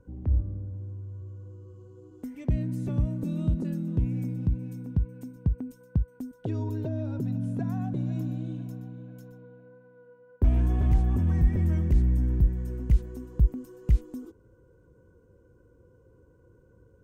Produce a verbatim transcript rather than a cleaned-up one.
You've been so good to me. Your love inside me.